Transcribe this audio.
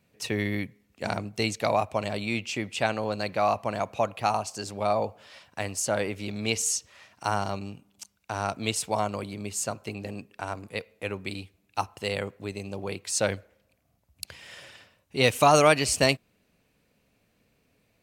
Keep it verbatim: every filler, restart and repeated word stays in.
to um, these go up on our YouTube channel and they go up on our podcast as well. And so if you miss um, uh, miss one or you miss something, then um, it, it'll be up there within the week. So, yeah, Father, I just thank